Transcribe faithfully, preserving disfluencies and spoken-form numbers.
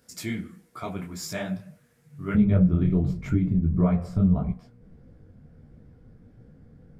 Two, covered with sand, running up the little street in the bright sunlight.